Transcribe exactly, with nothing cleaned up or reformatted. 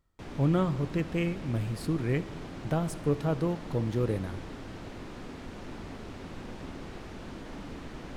ᱚᱱᱟ ᱦᱚᱛᱮᱛᱮ ᱢᱚᱦᱤᱥᱩᱨ ᱨᱮ ᱫᱟᱥ ᱯᱨᱚᱛᱷᱟ ᱫᱚ ᱠᱚᱢᱡᱳᱨ ᱮᱱᱟ ᱾